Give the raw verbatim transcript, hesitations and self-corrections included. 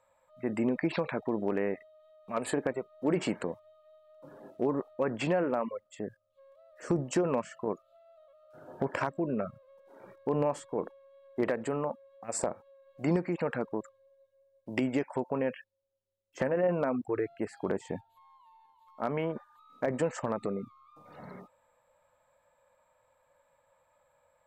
যে দীনকৃষ্ণ ঠাকুর বলে মানুষের কাছে পরিচিত, ওর অরিজিনাল নাম হচ্ছে সূর্য নস্কর। ও ঠাকুর না, ও নস্কর। এটার জন্য আশা দীনকৃষ্ণ ঠাকুর ডিজে খোকনের চ্যানেলের নাম করে কেস করেছে। আমি একজন সনাতনী,